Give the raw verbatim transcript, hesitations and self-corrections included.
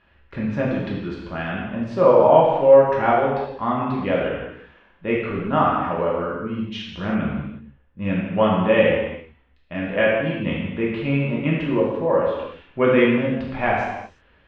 consented to this plan, and so all four traveled on together. They could not, however, reach Bremen in one day, and at evening they came into a forest where they meant to pass